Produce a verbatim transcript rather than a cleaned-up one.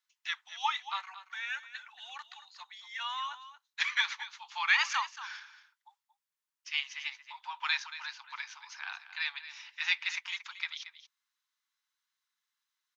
Te voy a romper el orto, ¿lo sabías? Por eso. Sí, sí, sí, por, por eso, por eso, por eso. O sea, créeme, ese, ese clip que dije, dije.